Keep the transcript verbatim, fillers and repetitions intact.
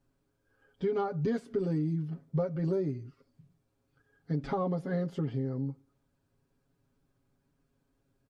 Do not disbelieve, but believe. And Thomas answered him,